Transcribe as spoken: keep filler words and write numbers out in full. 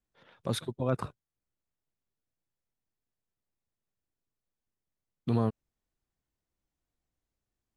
Parce que pour être...